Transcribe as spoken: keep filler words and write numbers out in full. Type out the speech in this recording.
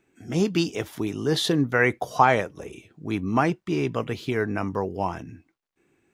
maybe if we listen very quietly, we might be able to hear number one.